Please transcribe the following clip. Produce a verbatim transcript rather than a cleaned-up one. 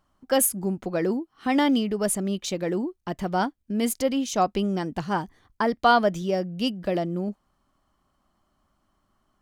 Focus ಗುಂಪುಗಳು, ಹಣ ನೀಡುವ ಸಮೀಕ್ಷೆಗಳು ಅಥವಾ ಮಿಸ್ಟರಿ ಶಾಪಿಂಗ್‌ನಂತಹ ಅಲ್ಪಾವಧಿಯ ಗಿಗ್‌ಗಳನ್ನು ಹುಡುಕುತ್ತವೆ.